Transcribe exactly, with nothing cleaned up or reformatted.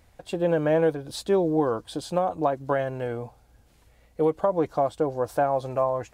attach it in a manner that it still works. It's not like brand new. It would probably cost over a thousand dollars